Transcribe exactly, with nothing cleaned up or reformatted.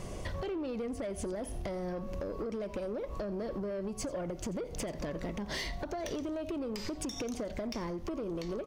ഒരു മീഡിയം സൈസുള്ള ഉരുളക്കിഴങ്ങ് ഒന്ന് വേവിച്ച് ഉടച്ചത് ചേർത്ത് കൊടുക്കാം കേട്ടോ. അപ്പോൾ ഇതിലേക്ക് നിങ്ങൾക്ക് ചിക്കൻ ചേർക്കാൻ താല്പര്യം ഇല്ലെങ്കിൽ